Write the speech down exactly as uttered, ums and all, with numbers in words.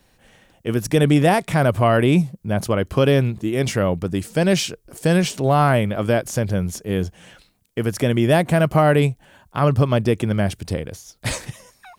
If it's going to be that kind of party, and that's what I put in the intro, but the finish, finished line of that sentence is, if it's going to be that kind of party, I'm going to put my dick in the mashed potatoes.